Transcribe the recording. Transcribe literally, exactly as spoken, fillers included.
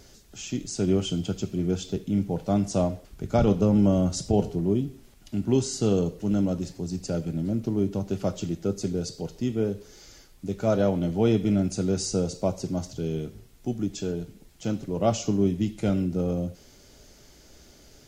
și serioși în ceea ce privește importanța pe care o dăm sportului. În plus, punem la dispoziția evenimentului toate facilitățile sportive de care au nevoie, bineînțeles, spațiile noastre publice, centrul orașului, weekend,